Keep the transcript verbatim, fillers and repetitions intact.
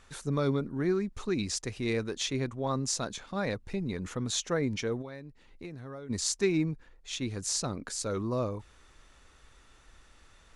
for the moment really pleased to hear that she had won such high opinion from a stranger when, in her own esteem, she had sunk so low.